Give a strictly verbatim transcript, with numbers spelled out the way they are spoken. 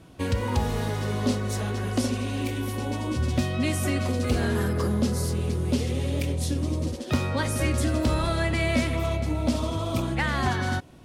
Wasituone